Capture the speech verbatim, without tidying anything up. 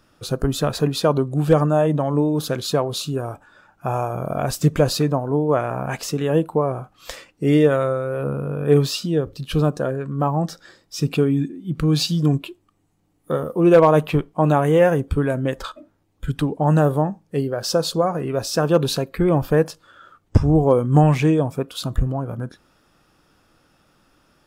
Ça, peut lui servir, ça lui sert de gouvernail dans l'eau, ça le sert aussi à, à, à se déplacer dans l'eau, à accélérer, quoi. Et, euh, et aussi, euh, petite chose marrante, c'est qu'il il peut aussi, donc, euh, au lieu d'avoir la queue en arrière, il peut la mettre plutôt en avant, et il va s'asseoir, et il va servir de sa queue, en fait, pour manger, en fait, tout simplement. Il va mettre